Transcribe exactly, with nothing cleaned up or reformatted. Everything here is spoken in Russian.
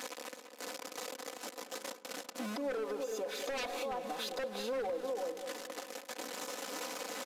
Дуры вы все, что Афина, что Джой.